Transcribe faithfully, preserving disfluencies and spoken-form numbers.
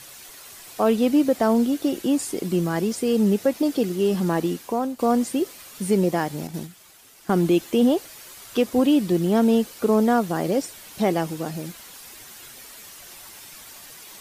और ये भी बताऊंगी कि इस बीमारी से निपटने के लिए हमारी कौन कौन सी जिम्मेदारियां हैं। हम देखते हैं कि पूरी दुनिया में कोरोना वायरस फैला हुआ है।